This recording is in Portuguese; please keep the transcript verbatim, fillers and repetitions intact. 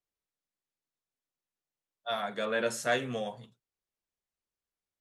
Ah, a galera sai e morre.